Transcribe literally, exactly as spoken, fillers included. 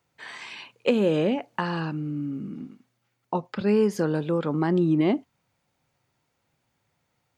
e um, ho preso le loro manine